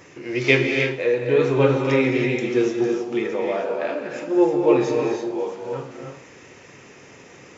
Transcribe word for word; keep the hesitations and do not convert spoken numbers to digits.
We can, uh, those who want to play, maybe we just go play for a while. Uh, Singapore football is Singapore football, you know.